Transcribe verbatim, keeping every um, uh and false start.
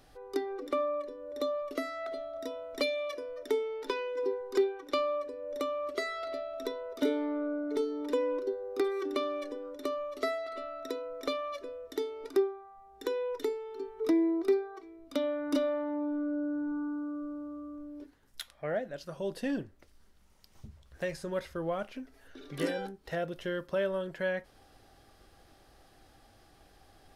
Alright, that's the whole tune. Thanks so much for watching. Again, tablature, play along track.